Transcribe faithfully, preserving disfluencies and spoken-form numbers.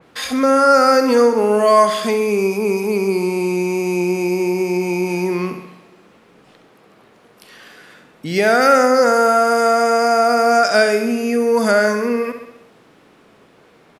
الرحمن الرحيم يا أيها